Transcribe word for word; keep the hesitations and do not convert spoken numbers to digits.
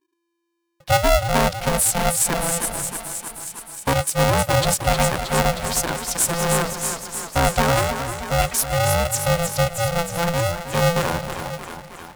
Experience